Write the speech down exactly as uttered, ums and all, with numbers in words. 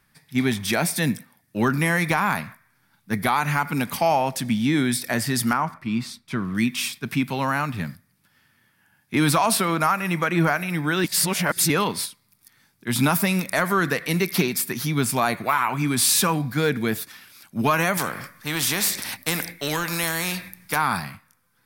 He was just an ordinary guy that God happened to call to be used as his mouthpiece to reach the people around him. He was also not anybody who had any really social skills. There's nothing ever that indicates that he was like, wow, he was so good with whatever. He was just an ordinary guy.